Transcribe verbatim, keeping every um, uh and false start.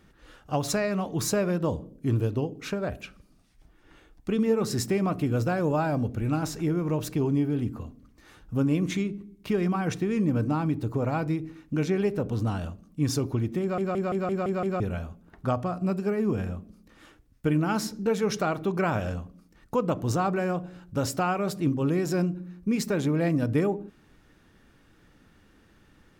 A vseeno vse vedo in vedo še več. Primerov sistema, ki ga zdaj uvajamo pri nas, je v Evropski uniji veliko. V Nemčiji, ki jo imajo številni med nami tako radi, ga že leta poznajo in se okoli tega ga pa nadgrajujejo. Pri nas ga že v štartu grajajo, kot da pozabljajo, da starost in bolezen nista življenja del,